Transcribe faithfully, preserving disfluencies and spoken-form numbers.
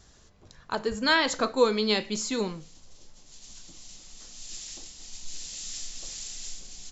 А ты знаешь, какой у меня писюн?